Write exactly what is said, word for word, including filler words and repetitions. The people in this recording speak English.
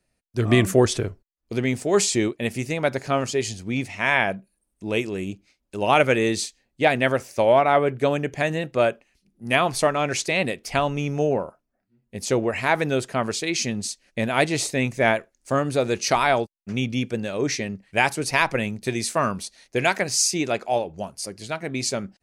They're being um, forced to. Well, they're being forced to. And if you think about the conversations we've had lately, a lot of it is, yeah, I never thought I would go independent, but now I'm starting to understand it. Tell me more. And so we're having those conversations. And I just think that firms are the child knee deep in the ocean. That's what's happening to these firms. They're not going to see it like all at once. Like there's not going to be some